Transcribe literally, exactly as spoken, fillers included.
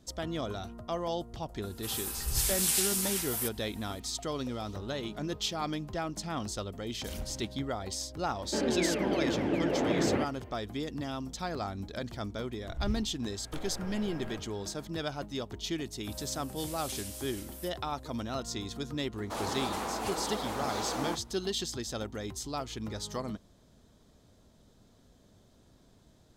Española are all popular dishes. Spend the remainder of your date night strolling around the lake and the charming downtown celebration. Sticky rice. Laos is a small Asian country surrounded by Vietnam, Thailand and Cambodia. I mention this because many individuals have never had the opportunity to sample Laotian food. There are commonalities with neighbouring cuisines, but sticky rice most deliciously celebrates Laotian gastronomy.